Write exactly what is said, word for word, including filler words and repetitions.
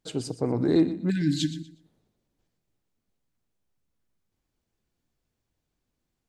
saçma sapan oluyor. E, birazcık